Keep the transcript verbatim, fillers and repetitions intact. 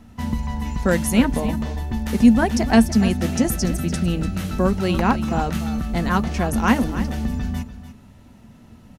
For example, if you'd like to estimate the distance between Berkeley Yacht Club and Alcatraz Island,